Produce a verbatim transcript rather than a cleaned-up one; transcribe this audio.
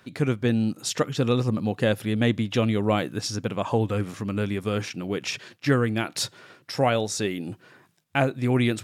it could have been structured a little bit more carefully. And maybe, John, you're right, this is a bit of a holdover from an earlier version in which during that trial scene, Uh, the audience